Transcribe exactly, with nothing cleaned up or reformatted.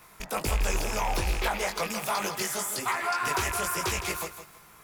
Dans le fauteuil roulant, ta mère comme Ivar le Bézossé. Des vraies sociétés qui faut